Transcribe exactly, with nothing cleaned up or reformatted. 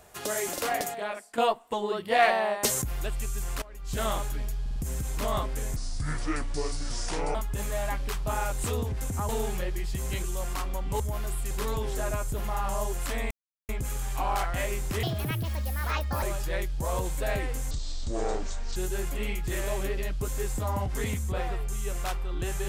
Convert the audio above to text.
Got a cup full of gas. Let's get this party jumping, pumping. D J play me something that I can vibe to. I move, maybe she can little mama move. Wanna see Bruce? Shout out to my whole team. R A D. And I can't forget my white boy. Jake Rose. To the D J, go ahead and put this on replay. Cause we about to live it.